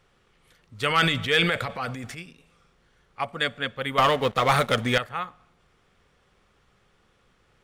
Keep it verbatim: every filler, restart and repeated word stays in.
जवानी जेल में खपा दी थी, अपने अपने परिवारों को तबाह कर दिया था।